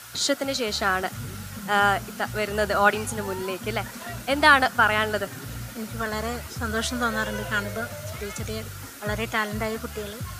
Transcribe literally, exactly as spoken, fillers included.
വർഷത്തിന് ശേഷമാണ് വരുന്നത് ഓഡിയൻസിന് മുന്നിലേക്ക് അല്ലേ? എന്താണ് പറയാനുള്ളത്? എനിക്ക് വളരെ സന്തോഷം തോന്നാറുണ്ട് കാണുമ്പോൾ. ചെറിയ ചെറിയ വളരെ ടാലൻ്റായ കുട്ടികൾ